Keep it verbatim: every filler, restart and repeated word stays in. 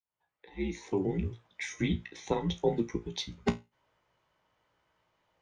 A thorn tree stands on the property.